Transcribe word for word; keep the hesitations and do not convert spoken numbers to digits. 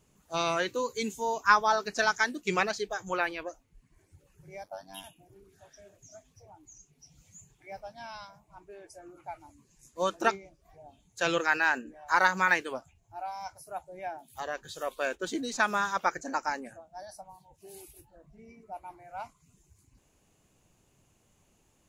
Uh, itu info awal kecelakaan itu gimana sih Pak mulanya Pak? Kelihatannya dari sopir truk kelihatannya ambil jalur kanan. Oh truk ya. Jalur kanan. Ya. Arah mana itu Pak? Arah ke Surabaya. Arah ke Surabaya. Terus ini sama apa kecelakaannya? Kecelakaannya sama mobil pribadi warna merah.